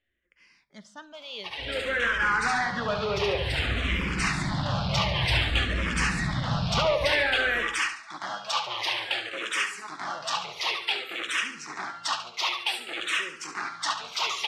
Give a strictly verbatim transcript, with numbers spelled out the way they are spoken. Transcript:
If somebody is...